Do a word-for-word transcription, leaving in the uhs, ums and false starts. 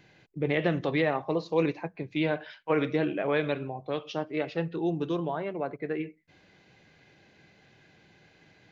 بني ادم طبيعي خلاص، هو اللي بيتحكم فيها، هو اللي بيديها الاوامر المعطيات مش عارف ايه عشان تقوم بدور معين، وبعد كده ايه.